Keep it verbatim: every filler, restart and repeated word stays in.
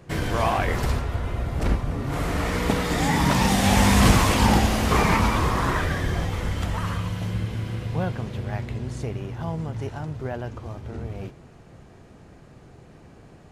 Right. Welcome to Raccoon City, home of the Umbrella Corporation.